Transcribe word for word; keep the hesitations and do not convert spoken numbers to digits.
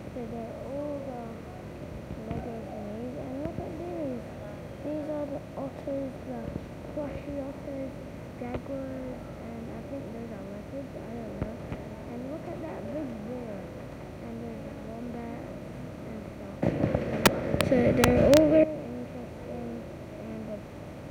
They're all the Lego thingies, and look at these. These are the otters, the plushy otters, jaguars, and I think those are leopards, I don't know. And look at that big bear, and there's a wombat and stuff. So they're all very